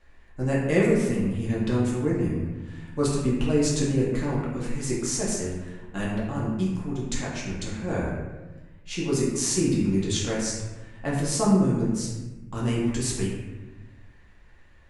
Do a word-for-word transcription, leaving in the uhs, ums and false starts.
and that everything he had done for William was to be placed to the account of his excessive and unequalled attachment to her, she was exceedingly distressed, and for some moments unable to speak.